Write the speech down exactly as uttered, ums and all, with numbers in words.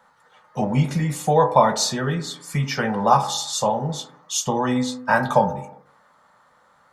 A weekly four-part series featuring laughs, songs, stories and comedy.